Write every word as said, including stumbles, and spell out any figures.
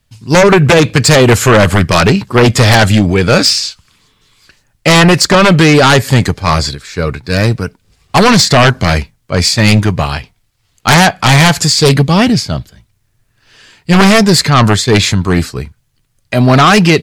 Loaded baked potato for everybody. Great to have you with us. And it's going to be, I think, a positive show today, but I want to start by, by saying goodbye. I, ha- I have to say goodbye to something. You know, we had this conversation briefly, and when I get